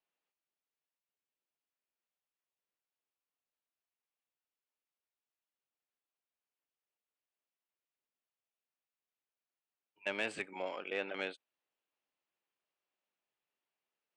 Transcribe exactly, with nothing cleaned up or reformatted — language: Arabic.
نماذج م اللي هي نماذج.